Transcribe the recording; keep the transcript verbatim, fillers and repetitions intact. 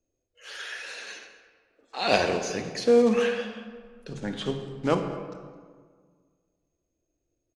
I don't think so. Don't think so. No.